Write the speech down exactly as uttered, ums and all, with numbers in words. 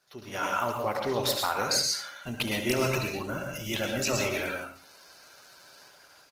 Estudià al quarto dels pares, en què hi havia la tribuna i era més alegre.